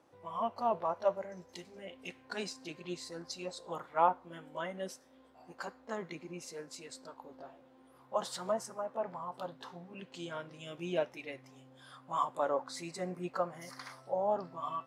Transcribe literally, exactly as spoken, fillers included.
वहाँ का वातावरण दिन में इक्कीस डिग्री सेल्सियस और रात में माइनस इकहत्तर डिग्री सेल्सियस तक होता है और समय समय पर वहाँ पर धूल की आंधियाँ भी आती रहती हैं। वहाँ पर ऑक्सीजन भी कम है और वहाँ